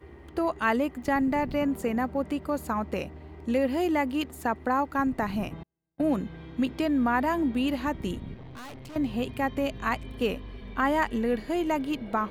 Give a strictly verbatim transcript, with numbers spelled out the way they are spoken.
ᱛᱚ ᱟᱞᱮᱠᱡᱟᱱᱰᱟᱨ ᱨᱮᱱ ᱥᱮᱱᱟᱯᱚᱛᱤ ᱠᱚ ᱥᱟᱣᱛᱮ ᱞᱟᱹᱲᱦᱟᱹᱭ ᱞᱟᱹᱜᱤᱫ ᱥᱟᱯᱲᱟᱣ ᱠᱟᱱ ᱛᱟᱦᱮᱸ ᱩᱱ ᱢᱤᱫᱴᱮᱱ ᱢᱟᱨᱟᱝ ᱵᱤᱨ ᱦᱟᱹᱛᱤ ᱟᱡ ᱴᱷᱮᱱ ᱦᱮᱡ ᱠᱟᱛᱮ ᱟᱡ ᱜᱮ ᱟᱭᱟᱜ ᱞᱟᱹᱲᱦᱟᱹᱭ ᱞᱟᱹᱜᱤᱫ ᱵᱟᱦᱚ